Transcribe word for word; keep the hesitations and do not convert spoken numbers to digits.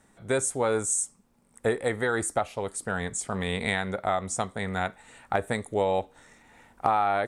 This was a, a very special experience for me, and um, something that I think will uh,